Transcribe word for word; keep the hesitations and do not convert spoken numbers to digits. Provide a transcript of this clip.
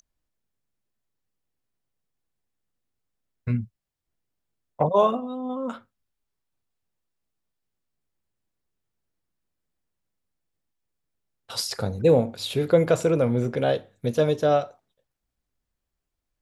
うん。ああ、確かに。でも、習慣化するのむずくない？めちゃめちゃ。